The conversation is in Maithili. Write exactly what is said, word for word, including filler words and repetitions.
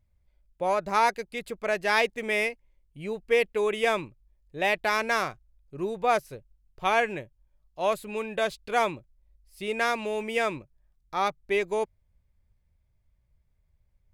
पौधाक किछु प्रजातिमे Eupatorium, Lantana, रूबस, fern, Osmundastrum Cinnamomum आ फेगोप्टेरा शामिल अछि।